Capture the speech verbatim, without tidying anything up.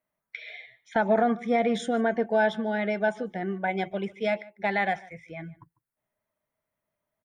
Zaborrontziari su emateko asmoa ere bazuten, baina poliziak galarazi zien.